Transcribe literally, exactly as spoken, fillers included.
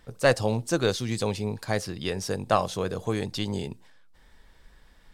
再从这个数据中心开始延伸到所谓的会员经营。